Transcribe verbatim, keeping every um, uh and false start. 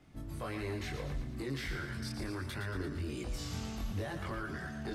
financial, insurance, and retirement needs. That partner is